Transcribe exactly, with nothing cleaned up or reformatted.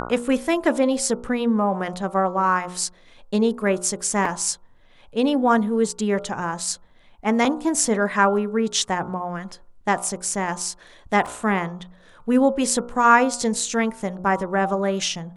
If we think of any supreme moment of our lives, any great success, anyone who is dear to us, and then consider how we reached that moment, that success, that friend, we will be surprised and strengthened by the revelation